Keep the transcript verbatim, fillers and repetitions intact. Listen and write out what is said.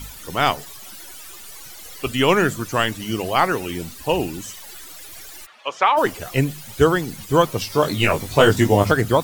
come out. But the owners were trying to unilaterally impose a salary cap. And during throughout the strike, you know, the players do go on strike. Throughout